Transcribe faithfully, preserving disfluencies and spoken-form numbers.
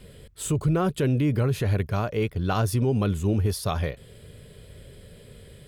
سُکھنا چندی گڑھ شہر کا ایک لازم و ملزوم حصہ ہے۔